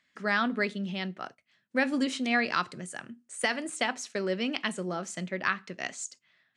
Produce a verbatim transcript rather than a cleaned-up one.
Groundbreaking handbook. Revolutionary optimism. Seven steps for living as a love-centered activist.